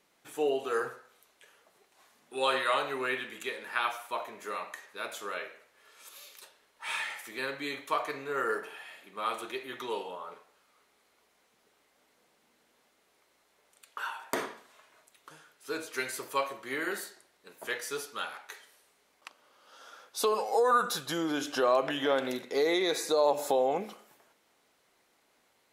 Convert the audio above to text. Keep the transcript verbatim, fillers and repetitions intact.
folder while you're on your way to be getting half fucking drunk. That's right. If you're gonna be a fucking nerd, you might as well get your glow on. So let's drink some fucking beers and fix this Mac. So in order to do this job, you're gonna need A, a cell phone,